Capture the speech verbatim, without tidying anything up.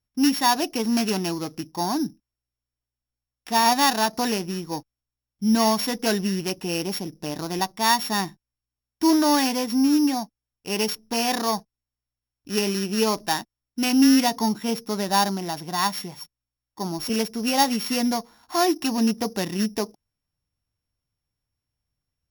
ni sabe que es medio neuroticón. Cada rato le digo, no se te olvide que eres el perro de la casa. Tú no eres niño, eres perro. Y el idiota me mira con gesto de darme las gracias, como si le estuviera diciendo, ¡ay, qué bonito perrito!